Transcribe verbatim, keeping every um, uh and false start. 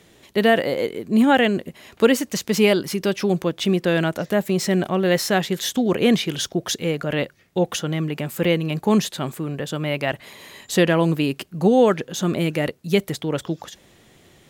Det där, ni har en på det sättet speciell situation på Kimitoön att, att där finns en alldeles särskilt stor enskild skogsägare också, nämligen föreningen Konstsamfundet som äger Södra Långvik gård, som äger jättestora skogs